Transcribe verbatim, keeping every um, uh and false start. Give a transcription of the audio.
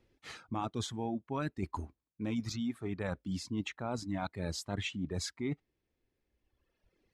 Má to svou poetiku. Nejdřív jde písnička z nějaké starší desky,